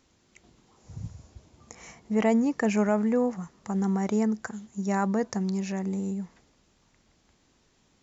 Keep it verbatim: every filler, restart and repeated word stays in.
вероника журавлева пономаренко я об этом не жалею